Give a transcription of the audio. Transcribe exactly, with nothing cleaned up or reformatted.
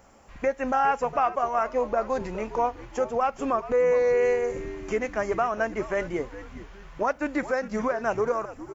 pé tí n bá sọ pé àfa àwọn akéwò gba góòdì ní kọ́ tí ó ti wá túmọ̀ pé kinní kan yẹ báwọn náà ń dìfẹ́ǹdì ẹ̀ wọ́n tún dìfẹ́ǹdì irú ẹ̀ náà lórí ọ̀rọ̀